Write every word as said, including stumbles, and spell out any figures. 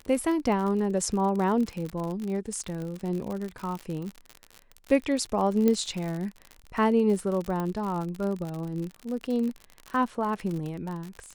They sat down at a small round table near the stove and ordered coffee. Victor sprawled in his chair, patting his little brown dog, Bobo, and looking half-laughingly at Max.